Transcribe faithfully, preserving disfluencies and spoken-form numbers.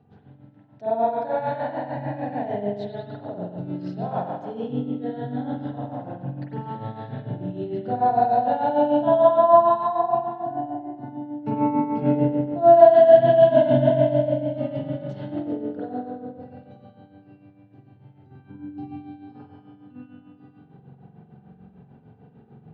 We've got